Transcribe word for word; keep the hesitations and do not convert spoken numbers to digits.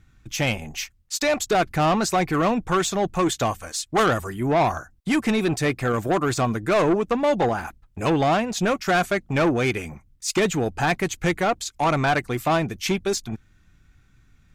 change. Stamps dot com is like your own personal post office, wherever you are. You can even take care of orders on the go with the mobile app. No lines, no traffic, no waiting. Schedule package pickups, automatically find the cheapest and